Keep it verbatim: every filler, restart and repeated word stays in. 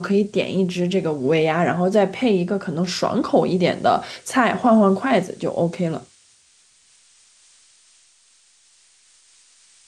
可以点一只这个五味鸭，然后再配一个可能爽口一点的菜，换换筷子就 OK 了。